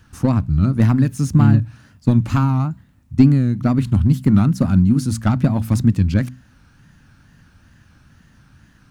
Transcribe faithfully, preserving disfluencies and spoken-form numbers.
vorhatten. Ne? Wir haben letztes Mal mhm. so ein paar Dinge, glaube ich, noch nicht genannt, so an News. Es gab ja auch was mit den Jack.